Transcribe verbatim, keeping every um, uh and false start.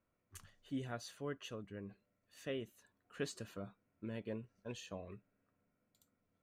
He has four children: Faith, Christopher, Megan and Sean.